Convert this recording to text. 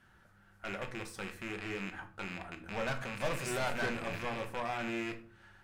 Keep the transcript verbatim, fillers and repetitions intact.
العطلة الصيفية هي من حق المعلم، ولكن ظرف لكن الظرف واني